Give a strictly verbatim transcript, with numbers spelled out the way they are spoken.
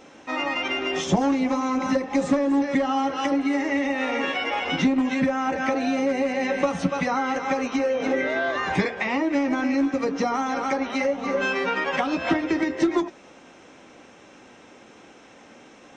सोनी बात जे किसे नू प्यार करिए, जिन्नू प्यार करिए बस प्यार करिए, फिर एवें ना निंद विचार करिए। कल पिंड विच